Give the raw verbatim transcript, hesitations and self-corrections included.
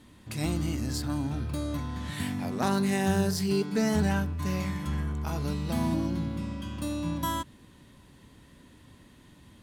Kane is home. How long has he been out there all alone?